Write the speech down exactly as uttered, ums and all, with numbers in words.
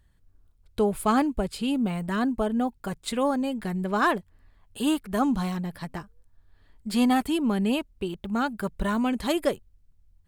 તોફાન પછી મેદાન પરનો કચરો અને ગંદવાડ એકદમ ભયાનક હતા, જેનાથી મને પેટમાં ગભરામણ થઈ ગઈ.